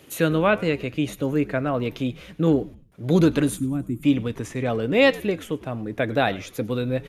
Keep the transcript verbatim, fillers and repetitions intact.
функціонувати як якийсь новий канал, який, ну, буде транслювати фільми та серіали Нетфліксу там і так далі, що це буде не